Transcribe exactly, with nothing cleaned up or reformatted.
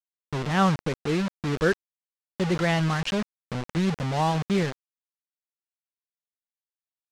Go down quickly, Hubert, said the Grand Marshal, and read them all here.